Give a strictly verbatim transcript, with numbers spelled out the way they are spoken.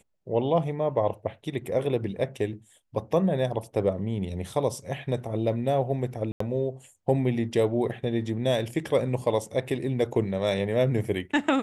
والله ما بعرف، بحكي لك أغلب الأكل بطلنا نعرف تبع مين، يعني خلص إحنا تعلمناه وهم تعلموه، هم اللي جابوه إحنا اللي جبناه، الفكرة إنه خلص أكل إلنا كنا، ما يعني ما بنفرق.